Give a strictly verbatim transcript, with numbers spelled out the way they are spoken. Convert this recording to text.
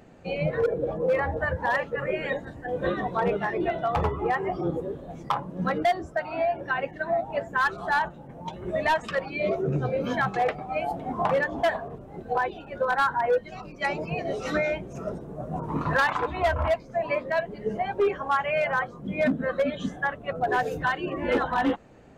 निरंतर कार्य कर रहे हैं, ऐसा संकल्प हमारे कार्यकर्ताओं ने किया है। मंडल स्तरीय कार्यक्रमों के साथ साथ जिला स्तरीय समीक्षा बैठकें निरंतर पार्टी के द्वारा आयोजित की जाएंगी, जिसमें राष्ट्रीय अध्यक्ष से लेकर जितने भी हमारे राष्ट्रीय प्रदेश स्तर के पदाधिकारी हैं, हमारे